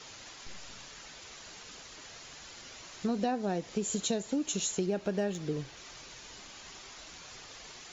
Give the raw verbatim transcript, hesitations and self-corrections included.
Ну давай, ты сейчас учишься, я подожду.